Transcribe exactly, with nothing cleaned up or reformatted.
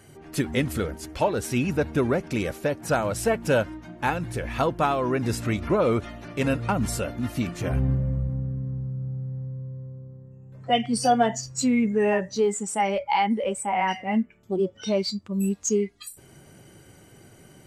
to influence policy that directly affects our sector and to help our industry grow in an uncertain future. Thank you so much to the G S S A and S A I Bank for the application for me to